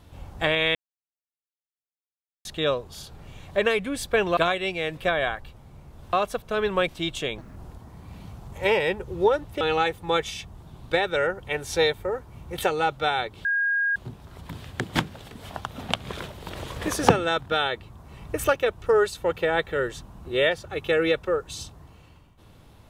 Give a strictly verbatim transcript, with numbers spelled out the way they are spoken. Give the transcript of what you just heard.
and skills. And I do spend guiding and kayak, lots of time in my teaching. And one thing in my life much better and safer, it's a lap bag. This is a lap bag. It's like a purse for kayakers. Yes, I carry a purse.